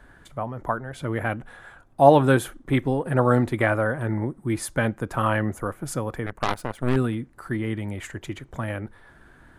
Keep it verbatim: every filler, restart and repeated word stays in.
development partner. So we had all of those people in a room together, and we spent the time through a facilitated process really creating a strategic plan